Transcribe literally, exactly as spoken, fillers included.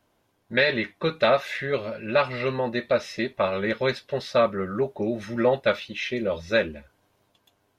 Mais les quotas furent largement dépassés par les responsables locaux voulant afficher leur zèle.